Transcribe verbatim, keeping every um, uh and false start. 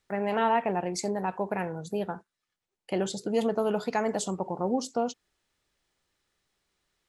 sorprende nada que la revisión de la Cochrane nos diga que los estudios metodológicamente son poco robustos,